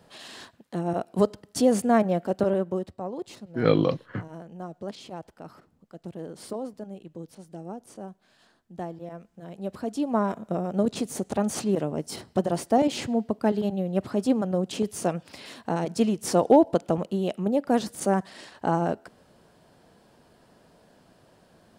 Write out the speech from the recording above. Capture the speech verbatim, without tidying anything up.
Вот те знания, которые будут получены на площадках, которые созданы и будут создаваться далее, необходимо научиться транслировать подрастающему поколению, необходимо научиться делиться опытом. И мне кажется,